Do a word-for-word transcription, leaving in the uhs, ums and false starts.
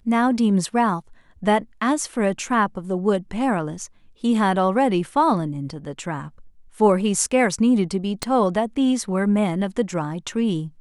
Now deems Ralph that, as for a trap of the Wood Perilous, he had already fallen into the trap, for he scarce needed to be told that these were men of the Dry Tree.